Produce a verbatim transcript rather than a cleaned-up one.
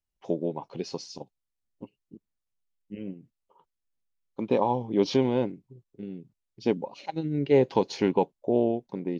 보고 막 그랬었어. 음. 근데 어 요즘은 음 이제 뭐 하는 게 더 즐겁고 근데